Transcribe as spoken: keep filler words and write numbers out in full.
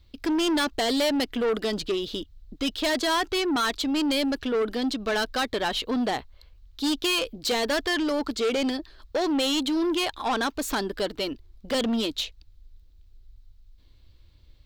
इक म्हीना पैह्‌ले मैक्लोडगंज गेई ही दिक्खेआ जा ते मार्च म्हीने मैक्लोडगंज बड़ा घट्ट रश होंदा ऐ की के जैदातर लोक जेह्ड़े न ओह् मई जून गै औना पसंद करदे न गर्मियें च